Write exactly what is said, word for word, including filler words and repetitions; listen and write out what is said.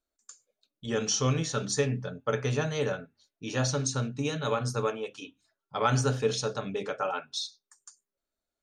I en són i se'n senten, perquè ja n'eren, i ja se'n sentien abans de venir aquí, abans de fer-se també catalans.